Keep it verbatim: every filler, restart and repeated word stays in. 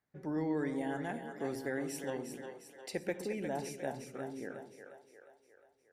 Breweriana grows very slowly, typically less than per year.